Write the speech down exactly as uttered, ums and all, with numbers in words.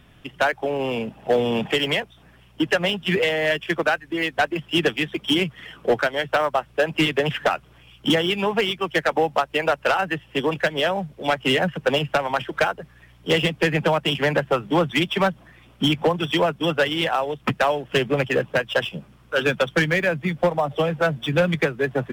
estar com, com ferimentos e também é, a dificuldade de, da descida, visto que o caminhão estava bastante danificado. E aí no veículo que acabou batendo atrás desse segundo caminhão, uma criança também estava machucada, e a gente fez então o atendimento dessas duas vítimas e conduziu as duas aí ao Hospital Frei Bruno aqui da cidade de Xaxim. Gente, as primeiras informações das dinâmicas desse acidente.